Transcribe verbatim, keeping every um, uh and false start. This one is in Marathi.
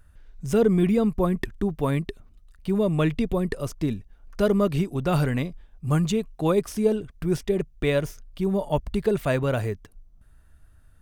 जर मिडीयम पॉईंट टू पॉईंट किंवा मल्टी पॉईंट असतील तर मग ही उदाहरणे म्हणजे कोएक्सियल ट्विस्टेड पेयर्स किंवा ऑप्टिकल फायबर आहेत.